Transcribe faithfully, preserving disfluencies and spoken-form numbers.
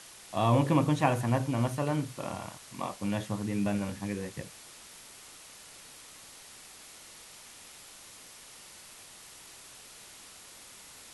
اه ممكن ما يكونش على سنتنا مثلا، فما كناش واخدين بالنا من حاجة زي كده.